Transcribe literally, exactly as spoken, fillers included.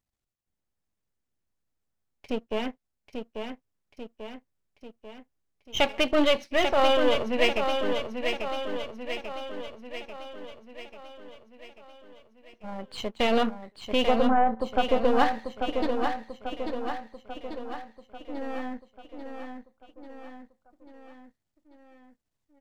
ठीक है ठीक है ठीक है ठीक है शक्तिपुंज एक्सप्रेस और विवेक एक्सप्रेस विवेक एक्सप्रेस विवेक एक्सप्रेस विवेक एक्सप्रेस विवेक एक्सप्रेस विवेक एक्सप्रेस अच्छा चलो ठीक है तुम्हारा तुक्का पे होगा तुक्का पे होगा तुक्का पे होगा तुक्का पे होगा तुक्का पे होगा